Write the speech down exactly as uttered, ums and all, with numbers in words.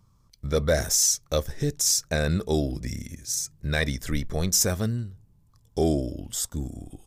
The best of hits and oldies. ninety-three point seven Old School.